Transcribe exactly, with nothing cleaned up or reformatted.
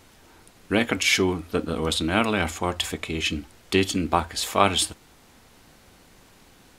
Records show that there was an earlier fortification dating back as far as the